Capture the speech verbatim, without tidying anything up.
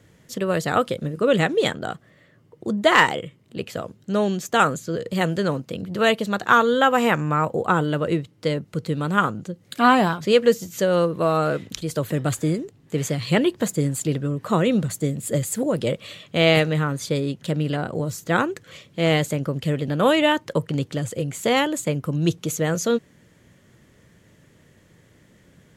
Så då var det så här, okej, okay, men vi går väl hem igen då. Och där, liksom, någonstans så hände någonting. Det verkar som att alla var hemma och alla var ute på tu man hand. Ah, ja. Så helt plötsligt så var Kristoffer Bastin, det vill säga Henrik Bastins lillebror och Karin Bastins eh, svåger, eh, med hans tjej Camilla Åstrand. Eh, sen kom Carolina Neurath och Niklas Engsell. Sen kom Micke Svensson.